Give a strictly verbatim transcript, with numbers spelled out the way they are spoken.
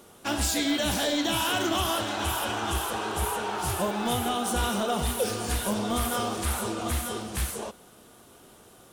شیر حیدر مان امانا زهرا امانا